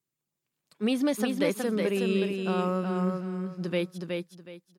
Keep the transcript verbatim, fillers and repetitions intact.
My sme sa my v decembri, decembri um, dveť, dveť, dveť,